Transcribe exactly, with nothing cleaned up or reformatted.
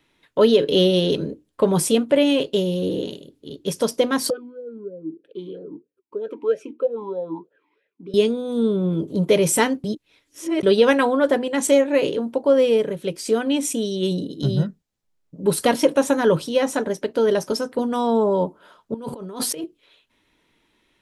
Oye, eh, como siempre, eh, e- estos temas son, eh, ¿cómo te puedo decir? Como bien interesantes y se lo llevan a uno también a hacer eh, un poco de reflexiones y, y Ujú. buscar ciertas analogías al respecto de las cosas que uno, uno conoce.